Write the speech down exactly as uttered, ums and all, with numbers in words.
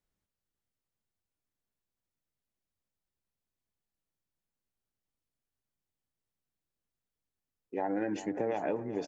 يعني انا مش متابع قوي،